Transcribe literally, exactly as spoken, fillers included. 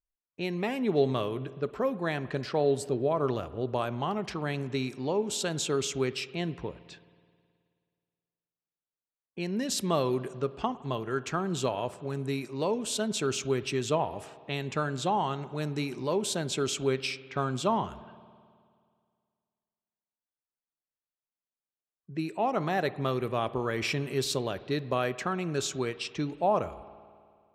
In manual mode, the program controls the water level by monitoring the low sensor switch input. In this mode, the pump motor turns off when the low sensor switch is off and turns on when the low sensor switch turns on. The automatic mode of operation is selected by turning the switch to auto.